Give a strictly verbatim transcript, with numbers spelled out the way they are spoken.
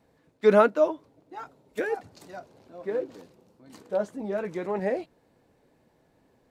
Good hunt though? Yeah. Good? Yeah. yeah. No, good? good. good. Dustin, you had a good one, hey?